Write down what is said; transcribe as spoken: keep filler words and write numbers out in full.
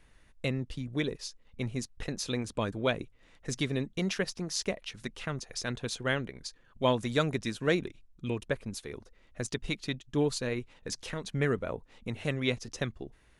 N P Willis, in his Pencillings by the Way, has given an interesting sketch of the Countess and her surroundings, while the younger Disraeli, Lord Beaconsfield, has depicted D'Orsay as Count Mirabell in Henrietta Temple,